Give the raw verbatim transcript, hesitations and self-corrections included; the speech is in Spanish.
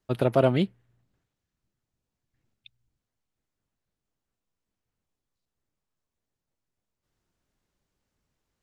Otra para mí.